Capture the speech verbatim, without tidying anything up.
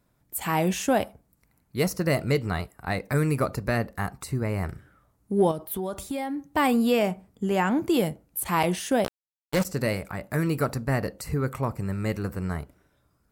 才睡。Yesterday at midnight, I only got to bed at two a.m. 我昨天半夜两点才睡。Yesterday, I only got to bed at two o'clock in the middle of the night.